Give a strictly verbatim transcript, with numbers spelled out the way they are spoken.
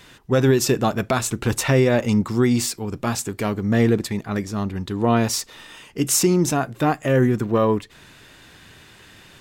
Whether it's at like the Battle of Plataea in Greece or the Battle of Gaugamela between Alexander and Darius, it seems that that area of the world